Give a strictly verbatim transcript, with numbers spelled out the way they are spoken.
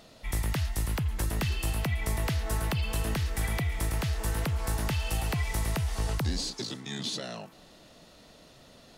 This is a new sound.